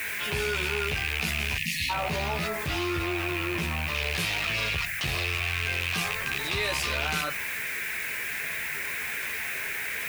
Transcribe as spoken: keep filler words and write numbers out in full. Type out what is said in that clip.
I want you. Yes, I